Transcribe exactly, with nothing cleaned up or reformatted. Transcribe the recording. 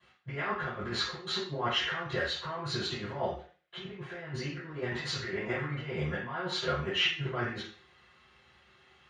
The outcome of this closely watched contest promises to evolve, keeping fans eagerly anticipating every game and milestone achieved by these